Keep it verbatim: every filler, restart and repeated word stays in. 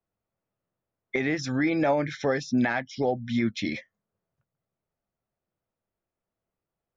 It is renowned for its natural beauty.